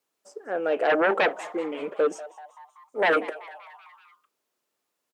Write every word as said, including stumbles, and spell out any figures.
and like I woke up screaming because like